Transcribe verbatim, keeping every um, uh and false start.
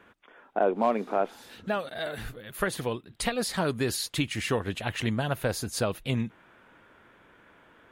Uh, good morning, Pat. Now, uh, first of all, tell us how this teacher shortage actually manifests itself in